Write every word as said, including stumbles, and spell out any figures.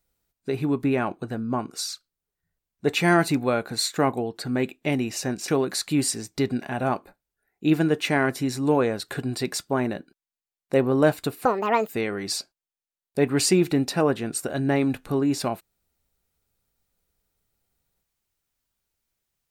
that he would be out within months. The charity workers struggled to make any sensible excuses didn't add up. Even the charity's lawyers couldn't explain it. They were left to form their own theories. They'd received intelligence that a named police officer